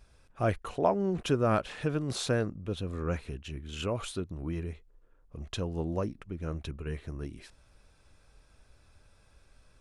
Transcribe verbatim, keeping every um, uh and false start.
I clung to that heaven-sent bit of wreckage, exhausted and weary, until the light began to break in the east.